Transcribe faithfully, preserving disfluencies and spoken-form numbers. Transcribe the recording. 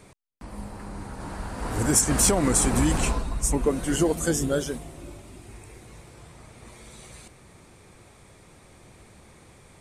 Vos descriptions, monsieur Dhuicq, sont comme toujours très imagées.